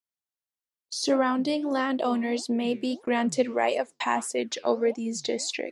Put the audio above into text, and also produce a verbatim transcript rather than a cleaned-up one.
Surrounding landowners may be granted right of passage over these districts.